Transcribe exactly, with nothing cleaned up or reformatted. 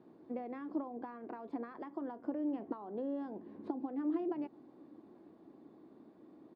เดินหน้าโครงการเราชนะและคนละครึ่งอย่างต่อเนื่องส่งผลทำให้บรรยากาศ